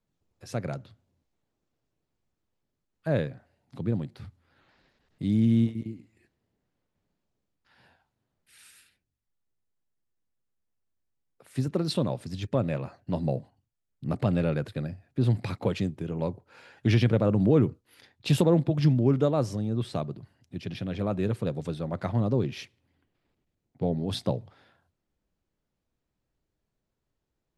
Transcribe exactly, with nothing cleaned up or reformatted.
É sagrado. É, combina muito. E fiz a tradicional, fiz a de panela, normal. Na panela elétrica, né? Fiz um pacote inteiro logo. Eu já tinha preparado o molho. Tinha sobrado um pouco de molho da lasanha do sábado. Eu tinha deixado na geladeira. Falei, ah, vou fazer uma macarronada hoje. Pro almoço e tal.